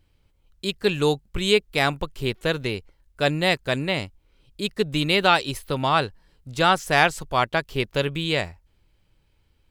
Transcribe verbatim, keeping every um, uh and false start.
इक लोकप्रिय कैंप खेतर दे कन्नै-कन्नै इक दिनै दा इस्तेमाल जां सैर-सपाटा खेतर बी ऐ।